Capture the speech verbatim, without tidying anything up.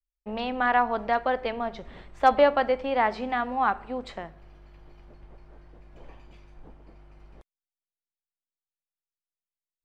મેં મારા હોદ્દા પર તેમજ સભ્યપદેથી રાજીનામું આપ્યું છે.